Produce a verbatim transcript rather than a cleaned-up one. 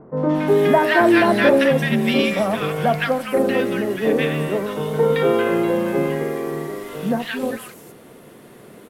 La galla peregrina, la flor del remedio, la flor